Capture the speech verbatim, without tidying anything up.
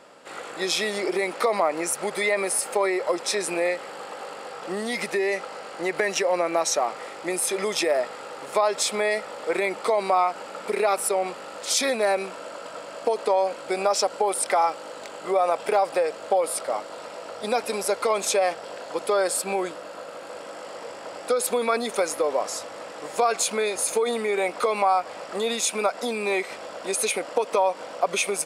Jeżeli rękoma nie zbudujemy swojej ojczyzny, nigdy nie będzie ona nasza. Więc ludzie, walczmy rękoma, pracą, czynem po to, by nasza Polska była naprawdę Polska. I na tym zakończę, bo to jest mój to jest mój manifest do was. Walczmy swoimi rękoma, nie liczmy na innych. Jesteśmy po to, abyśmy